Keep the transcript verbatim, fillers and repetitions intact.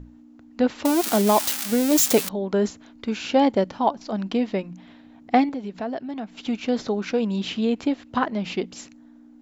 The forum allowed various stakeholders to share their thoughts on giving and the development of future social initiative partnerships.